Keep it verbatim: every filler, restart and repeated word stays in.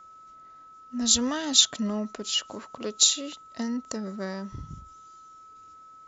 нажимаешь кнопочку включи нтв